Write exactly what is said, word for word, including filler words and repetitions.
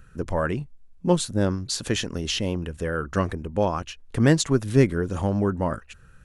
The party, most of them sufficiently ashamed of their drunken debauch, commenced with vigor the homeward march.